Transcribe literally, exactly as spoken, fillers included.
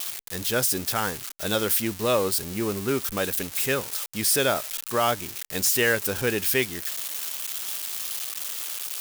And just in time. Another few blows and you and Luke might have been killed. You sit up, groggy, and stare at the hooded figure.